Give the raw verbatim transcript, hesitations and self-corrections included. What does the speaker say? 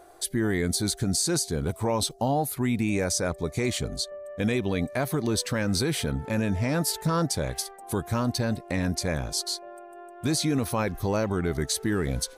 experience is consistent across all three D S applications, enabling effortless transition and enhanced context for content and tasks. This unified collaborative experience